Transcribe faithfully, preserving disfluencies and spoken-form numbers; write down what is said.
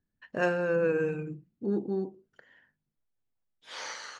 Heu, mmh mh.